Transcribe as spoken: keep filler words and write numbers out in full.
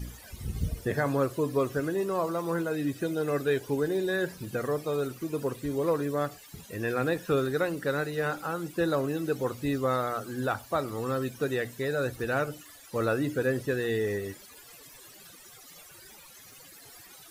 Dejamos el fútbol femenino, hablamos en la división de honor de juveniles, derrota del Club Deportivo La Oliva en el anexo del Gran Canaria ante la Unión Deportiva Las Palmas, una victoria que era de esperar por la diferencia de